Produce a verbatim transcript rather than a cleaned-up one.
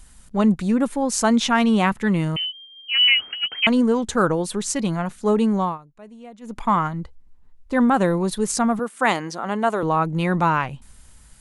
One beautiful, sunshiny afternoon, funny little turtles were sitting on a floating log by the edge of the pond. Their mother was with some of her friends on another log nearby.